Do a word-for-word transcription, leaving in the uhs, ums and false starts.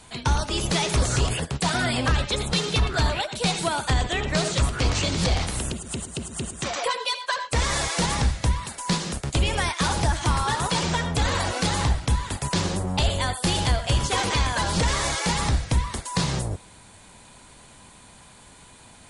All these guys will she's a dime. I just wink and blow a kiss while other girls just bitch and diss. Come get fucked up. Give me my alcohol. Let's get fucked up. A L C O H O L.